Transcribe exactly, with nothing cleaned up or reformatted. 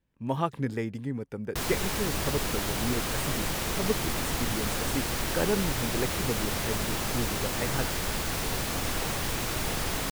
ꯃꯍꯥꯛꯅ ꯂꯩꯔꯤꯉꯩ ꯃꯇꯝꯗ ꯇꯦꯛꯅꯤꯀꯦꯜ ꯊꯕꯛ ꯇꯧꯕ ꯃꯤꯑꯣꯏ ꯑꯁꯤꯒꯤ ꯊꯕꯛꯀꯤ ꯑꯦꯛꯁꯄꯤꯔꯤꯌꯦꯟꯁ ꯑꯁꯤ ꯀꯔꯝꯅ ꯍꯦꯟꯒꯠꯂꯛꯈꯤꯕꯒꯦ ꯍꯥꯏꯕꯗꯨ ꯎꯕꯗ ꯑꯩꯍꯥꯛ